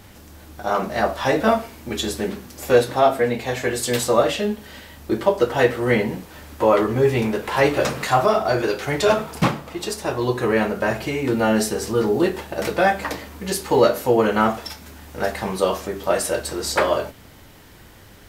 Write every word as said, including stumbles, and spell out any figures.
um, our paper, which is the first part for any cash register installation. We pop the paper in by removing the paper cover over the printer. If you just have a look around the back here, you'll notice there's a little lip at the back. We just pull that forward and up, and that comes off. We place that to the side.